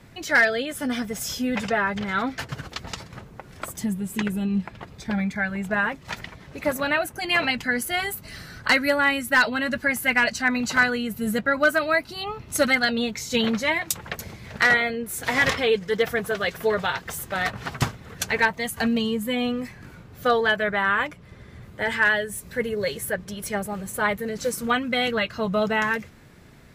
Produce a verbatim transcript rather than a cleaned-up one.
Charlie's, and I have this huge bag now. Tis the season, Charming Charlie's bag. Because when I was cleaning out my purses, I realized that one of the purses I got at Charming Charlie's, the zipper wasn't working, so they let me exchange it. And I had to pay the difference of like four bucks, but I got this amazing faux leather bag that has pretty lace-up details on the sides, and it's just one big like hobo bag.